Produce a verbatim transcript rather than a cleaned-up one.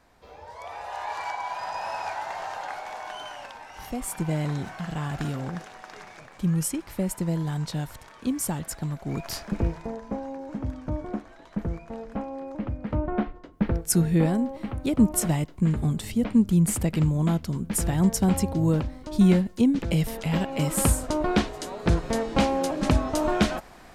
Festivalradio. Die Musikfestivallandschaft im Salzkammergut. Zu hören jeden zweiten und vierten Dienstag im Monat um zweiundzwanzig Uhr hier im F R S.